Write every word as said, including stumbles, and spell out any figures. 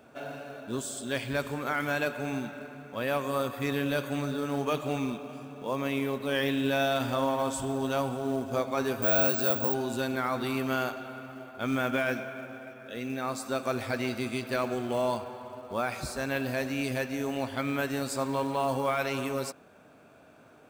يصلح لكم أعمالكم ويغفر لكم ذنوبكم، ومن يطع الله ورسوله فقد فاز فوزا عظيما. أما بعد، فإن أصدق الحديث كتاب الله، وأحسن الهدي هدي محمد صلى الله عليه وسلم،